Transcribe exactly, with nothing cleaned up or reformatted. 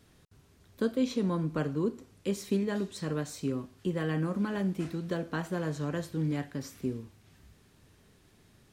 Tot eixe món perdut és fill de l'observació i de l'enorme lentitud del pas de les hores d'un llarg estiu.